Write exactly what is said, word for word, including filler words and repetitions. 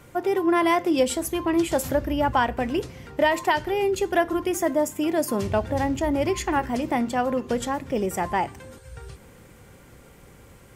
अमरावती रुग्णालयात यशस्वीपणे शस्त्रक्रिया पार पडली। राज ठाकरे यांची प्रकृती सध्या स्थिर असून डॉक्टरांच्या निरीक्षणाखाली त्यांच्यावर उपचार केले जात आहेत।